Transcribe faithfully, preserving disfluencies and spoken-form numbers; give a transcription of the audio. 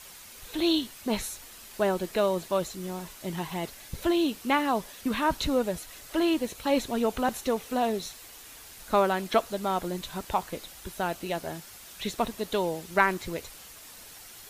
"Flee, miss!" wailed a girl's voice in, your, in her head. "Flee, now! You have two of us! Flee this place while your blood still flows!" Coraline dropped the marble into her pocket beside the other. She spotted the door, ran to it.